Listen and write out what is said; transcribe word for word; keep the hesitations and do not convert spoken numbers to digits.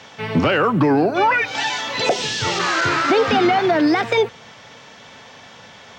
They're great! Think they learned their lesson?